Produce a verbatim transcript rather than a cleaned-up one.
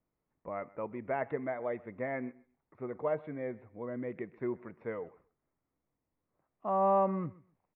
But they'll be back in MetLife again. So the question is, will they make it two for two? Um,